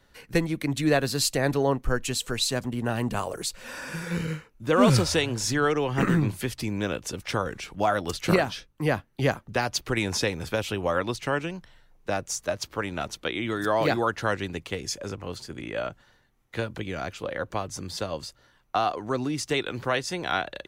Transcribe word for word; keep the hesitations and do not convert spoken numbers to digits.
then you can do that as a standalone purchase for seventy-nine dollars. They're also saying zero to one hundred fifteen minutes of charge, wireless charge. Yeah, yeah, yeah. That's pretty insane, especially wireless charging. That's that's pretty nuts. But you're you're all yeah. you are charging the case as opposed to the uh, you know actual AirPods themselves. Uh, release date and pricing. Uh,